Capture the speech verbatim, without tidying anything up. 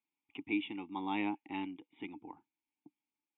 occupation of Malaya and Singapore.